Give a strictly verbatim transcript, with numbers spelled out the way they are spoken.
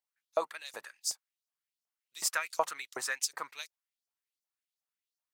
Open evidence. This dichotomy presents a complex